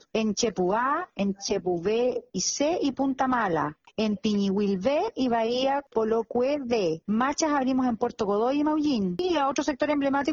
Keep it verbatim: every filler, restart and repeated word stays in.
en Chepuá, en Chepubé y C y Punta Mala, en Piñihuilvé y Bahía Polocué D. Marchas abrimos en Puerto Godoy y Maullín y a otro sector emblemático